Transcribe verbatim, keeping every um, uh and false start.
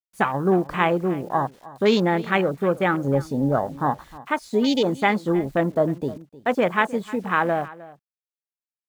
找路开路哦，所以呢，他有做这样子的形容哈、哦。他十一点三十五分登顶，而且他是去爬了